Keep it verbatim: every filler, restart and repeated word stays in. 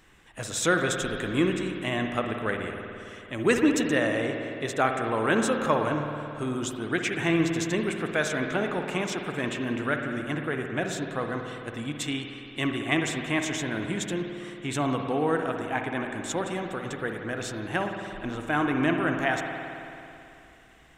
as a service to the community and public radio. And with me today is Doctor Lorenzo Cohen, who's the Richard Haynes Distinguished Professor in Clinical Cancer Prevention and Director of the Integrative Medicine Program at the U T M D Anderson Cancer Center in Houston. He's on the board of the Academic Consortium for Integrative Medicine and Health and is a founding member and past